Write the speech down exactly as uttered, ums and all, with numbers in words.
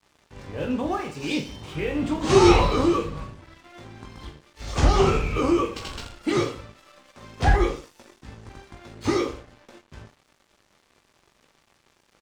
人不为己，天诛地灭。